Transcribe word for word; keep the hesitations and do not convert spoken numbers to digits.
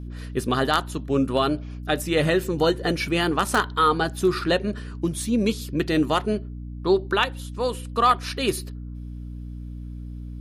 Ist mal halt dazu bunt worden, als sie ihr helfen wollt, einen schweren Wassereimer zu schleppen und sie mich mit den Worten »Du bleibst, wo's grad stehst«